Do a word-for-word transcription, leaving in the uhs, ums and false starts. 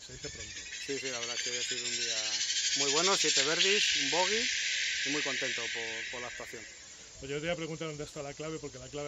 Se dice pronto. Sí, sí, la verdad es que ha sido un día muy bueno, siete birdies, un bogey y muy contento por, por la actuación. Pues yo te voy a preguntar dónde está la clave, porque la clave